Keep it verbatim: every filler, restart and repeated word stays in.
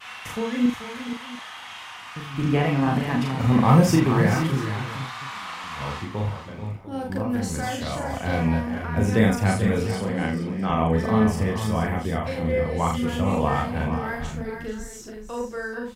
Been getting a lot of that. Um, honestly, the reaction of people have been loving this show, and as a dance captain, as a swing, I'm not always on stage, so I have the option to watch the show a lot. And